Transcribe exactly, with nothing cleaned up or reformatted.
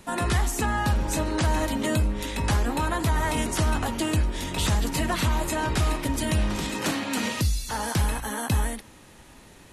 Wanna mess up somebody new. I don't wanna lie, it's what I do. Shout it to the heights I've broken to. Mm-hmm. I, I, I, I